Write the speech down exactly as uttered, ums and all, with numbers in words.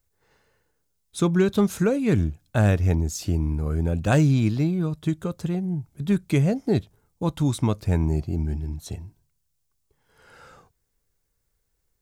Så bløt som fløyel er hennes kinn, og hun er deilig og tykk og trinn, med dukkehender og to små tenner i munnen sin.